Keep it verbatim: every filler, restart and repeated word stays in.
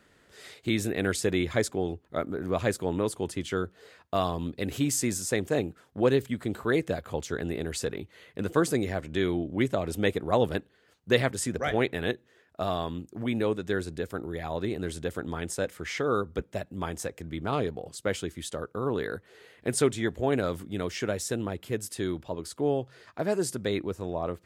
He's an inner city high school, uh, high school and middle school teacher, um, and he sees the same thing. What if you can create that culture in the inner city? And the first thing you have to do, we thought, is make it relevant. They have to see the right. point in it. Um, we know that there's a different reality and there's a different mindset for sure, but that mindset can be malleable, especially if you start earlier. And so to your point of, you know, should I send my kids to public school? I've had this debate with a lot of